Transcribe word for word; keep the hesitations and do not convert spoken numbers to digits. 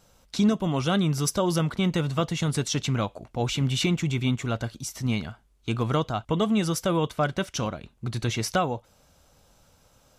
Kino Pomorzanin zostało zamknięte w dwa tysiące trzecim roku, po osiemdziesięciu dziewięciu latach istnienia. Jego wrota ponownie zostały otwarte wczoraj. Gdy to się stało,